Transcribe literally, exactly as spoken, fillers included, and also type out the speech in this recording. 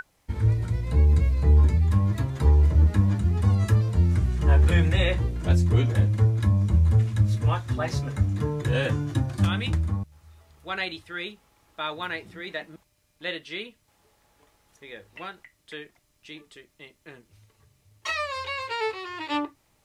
No boom there. That's good, man. It's mic placement. Yeah. Timing, one eighty-three, bar one eighty-three, that letter G. Here you go. One, two, G, two, uh, uh.